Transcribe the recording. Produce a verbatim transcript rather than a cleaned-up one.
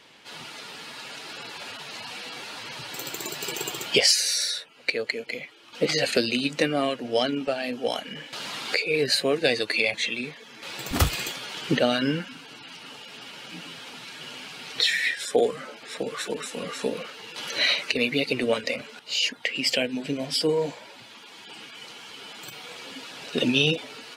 Yes. Okay, okay, okay. I just have to lead them out one by one. Okay, the sword guy's okay actually. Done. Four. Four, four, four, four. Okay, maybe I can do one thing. Shoot, he started moving also. Let me